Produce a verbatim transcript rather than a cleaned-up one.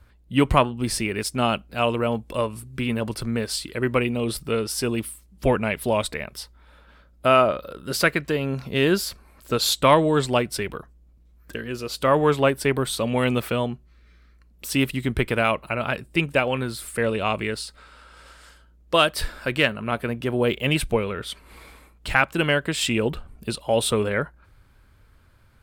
you'll probably see it. It's not out of the realm of being able to miss. Everybody knows the silly Fortnite floss dance. Uh, the second thing is the Star Wars lightsaber. There is a Star Wars lightsaber somewhere in the film. See if you can pick it out. I, don't, I think that one is fairly obvious. But, again, I'm not going to give away any spoilers. Captain America's shield is also there.